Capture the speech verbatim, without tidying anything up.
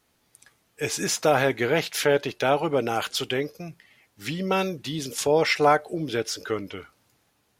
Es ist daher gerechtfertigt, darüber nachzudenken, wie man diesen Vorschlag umsetzen könnte.